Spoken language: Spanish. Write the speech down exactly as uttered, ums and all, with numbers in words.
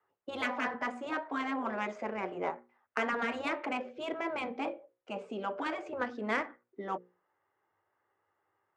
y la fantasía puede volverse realidad. Ana María cree firmemente que si lo puedes imaginar, lo